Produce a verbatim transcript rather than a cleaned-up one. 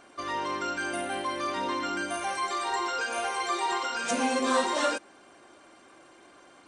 Dream of the